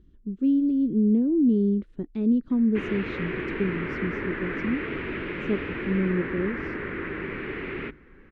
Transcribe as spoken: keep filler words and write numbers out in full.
"Really no need for any conversation between us, Miss Littleton," said the familiar voice.